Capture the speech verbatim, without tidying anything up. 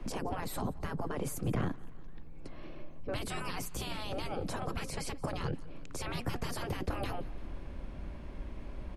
제공할 수 없다고 말했습니다. 미중 에스티에이는 천구백칠십구 년 지미 카터 전 대통령